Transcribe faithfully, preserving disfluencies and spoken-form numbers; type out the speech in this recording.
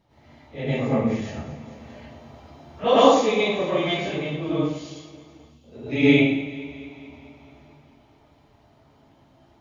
in information. Close-fitting information includes the